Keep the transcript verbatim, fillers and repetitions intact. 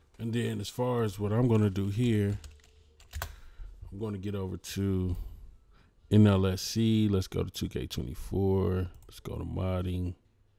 And then as far as what I'm going to do here, I'm going to get over to N L S C. Let's go to two K twenty-four. Let's go to modding.